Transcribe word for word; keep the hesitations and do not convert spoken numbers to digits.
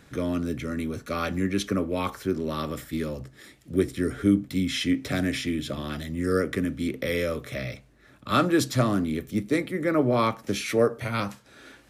go on the journey with God, and you're just going to walk through the lava field with your hoopty shoe, tennis shoes on, and you're going to be A-okay. I'm just telling you, if you think you're going to walk the short path